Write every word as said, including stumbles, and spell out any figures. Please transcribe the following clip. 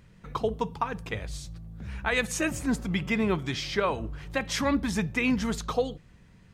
Culpa Podcast. I have said since the beginning of this show that Trump is a dangerous cult